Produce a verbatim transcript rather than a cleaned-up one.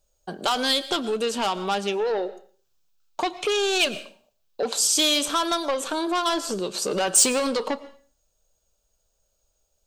나는 일단 물을 잘 안 마시고 커피 없이 사는 건 상상할 수도 없어. 나 지금도 커피